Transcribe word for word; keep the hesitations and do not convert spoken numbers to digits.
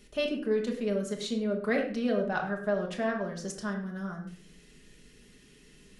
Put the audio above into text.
Katie grew to feel as if she knew a great deal about her fellow travelers as time went on.